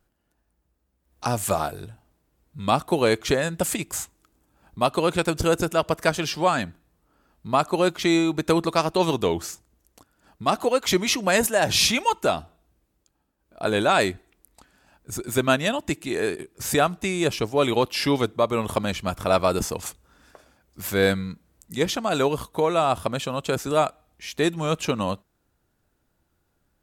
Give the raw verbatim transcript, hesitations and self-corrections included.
אבל, מה קורה כשאין את הפיקס? מה קורה כשאתם צריכים לצאת להרפתקה של שבועיים? מה קורה כשהיא בטעות לוקחת אוברדוס? מה קורה כשמישהו מעז להאשים אותה? על אליי. זה, זה מעניין אותי, כי סיימתי השבוע לראות שוב את בבלון חמש מההתחלה ועד הסוף. ויש שם לאורך כל החמש עונות של הסדרה, שתי דמויות שונות,